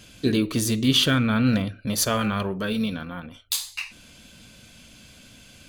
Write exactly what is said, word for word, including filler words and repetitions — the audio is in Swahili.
Ili ukizidisha na nne ni sawa na arobaini na nane.